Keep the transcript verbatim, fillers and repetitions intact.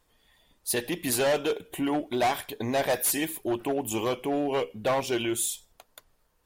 Cet épisode clôt l'arc narratif autour du retour d'Angelus.